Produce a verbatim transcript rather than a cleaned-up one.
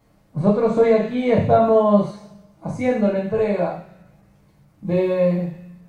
Nosotros hoy aquí estamos haciendo la entrega de